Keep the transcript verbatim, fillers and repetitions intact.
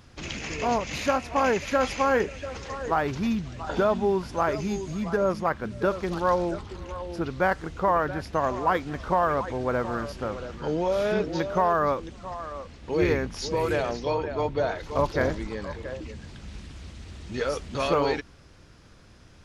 Oh, shots fired, shots fired. Like he doubles, like he, he does like a duck and roll to the back of the car and just start lighting the car up or whatever and stuff. What? Shooting the car up. Wait, yeah, it's, slow down, go go back. Okay. Yep. So,